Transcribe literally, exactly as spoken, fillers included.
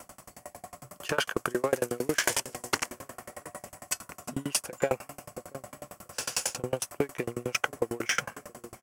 Чашка приварена выше. И стакан, стакан. Стойка немножко побольше.